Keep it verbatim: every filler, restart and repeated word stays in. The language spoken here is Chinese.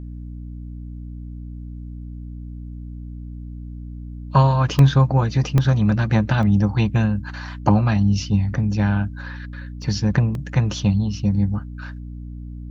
哦，听说过，就听说你们那边大米都会更饱满一些，更加就是更更甜一些，对吧？